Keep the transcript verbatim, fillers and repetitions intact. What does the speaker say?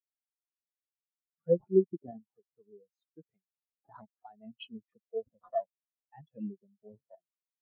Presley began her career stripping to help financially support herself and her live-in boyfriend.